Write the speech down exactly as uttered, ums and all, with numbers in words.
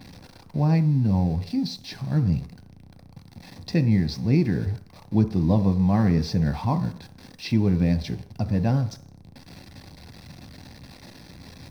Why, no, he is charming. Ten years later, with the love of Marius in her heart, she would have answered, a pedant.